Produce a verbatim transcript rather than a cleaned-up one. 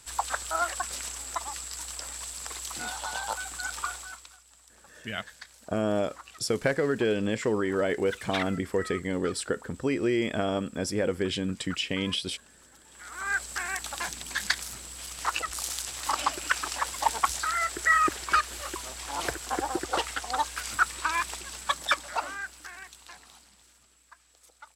Yeah. Uh, so Peckover did an initial rewrite with Khan before taking over the script completely, um, as he had a vision to change the... Sh